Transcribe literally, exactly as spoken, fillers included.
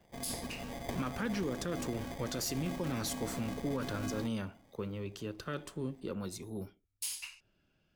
Mapadri watatu watasimikwa na Askofu Mkuu wa Tanzania kwenye wiki ya tatu ya mwezi huu.